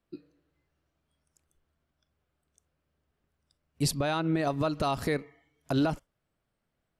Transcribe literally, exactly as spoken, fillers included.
इस बयान में अव्वल ताखिर अल्लाह